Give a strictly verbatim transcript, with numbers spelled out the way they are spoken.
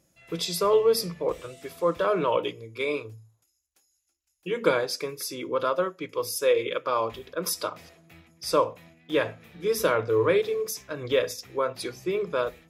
which is always important before downloading a game. You guys can see what other people say about it and stuff. So, yeah, these are the ratings, and yes, once you think that